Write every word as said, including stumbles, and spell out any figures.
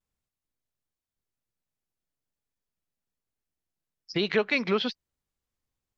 Sí, creo que incluso